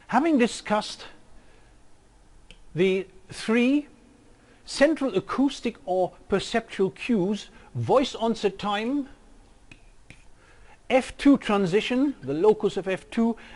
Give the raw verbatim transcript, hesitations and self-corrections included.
Having discussed the three central acoustic or perceptual cues, voice onset time, F two transition, the locus of F two,